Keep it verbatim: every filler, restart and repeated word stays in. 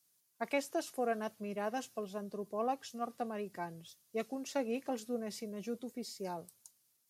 Aquestes foren admirades pels antropòlegs nord-americans i aconseguí que els donessin ajut oficial.